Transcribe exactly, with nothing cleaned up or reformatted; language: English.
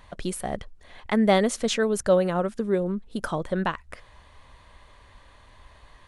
he said. And then as Fisher was going out of the room, he called him back.